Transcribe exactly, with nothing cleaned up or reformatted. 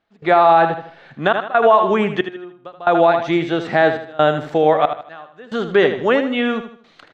God, not by what we do, but by what Jesus has done for us. Now, this is big. When you